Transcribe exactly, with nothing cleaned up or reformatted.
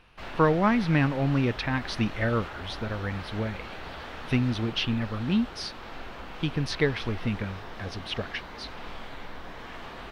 For a wise man only attacks the errors that are in his way. Things which he never meets, he can scarcely think of as obstructions.